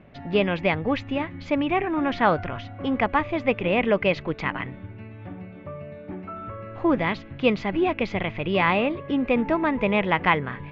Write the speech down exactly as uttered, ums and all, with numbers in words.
Llenos de angustia, se miraron unos a otros, incapaces de creer lo que escuchaban. Judas, quien sabía que se refería a él, intentó mantener la calma,